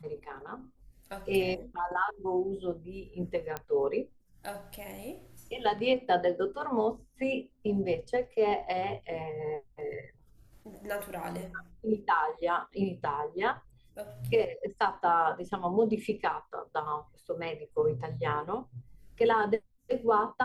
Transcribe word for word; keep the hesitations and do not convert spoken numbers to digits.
americana, okay. E fa largo uso di integratori. Ok. E la dieta del dottor Mozzi invece che è eh, naturale in Italia, in Italia okay. Che è stata diciamo modificata da questo medico italiano che l'ha adeguata